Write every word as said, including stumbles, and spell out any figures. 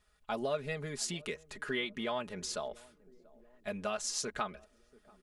I love him who seeketh to create beyond himself, and thus succumbeth.